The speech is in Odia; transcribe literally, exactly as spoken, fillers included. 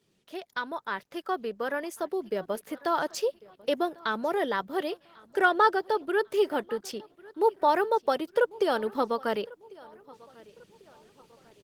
ଦେଖେ ଆମ ଆର୍ଥିକ ବିବରଣୀ ସବୁ ବ୍ୟବସ୍ଥିତ ଅଛି ଏବଂ ଆମର ଲାଭରେ କ୍ରମାଗତ ବୃଦ୍ଧି ଘଟୁଛି। ମୁଁ ପରମ ପରିତୃପ୍ତି ଅନୁଭବ କରେ।